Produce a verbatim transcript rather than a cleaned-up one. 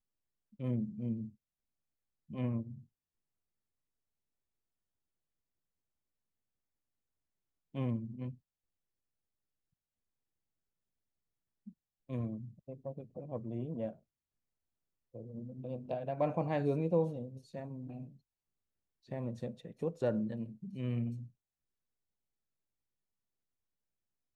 Ừ. Ừ. Ừ. Ừ. Ừ. Ừ. Thế có cái cũng hợp lý nhỉ. Bởi vì hiện tại đang băn khoăn hai hướng ấy thôi, thì xem xem mình sẽ, sẽ chốt dần dần. Ừ.